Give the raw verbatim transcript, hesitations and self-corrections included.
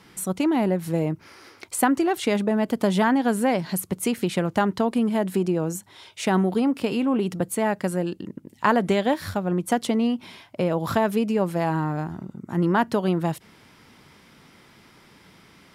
הסרטים האלה, ושמתי לב שיש באמת את הז'אנר הזה, הספציפי של אותם talking head videos, שאמורים כאילו להתבצע כזה על הדרך, אבל מצד שני, עורכי הוידאו והאנימטורים וה...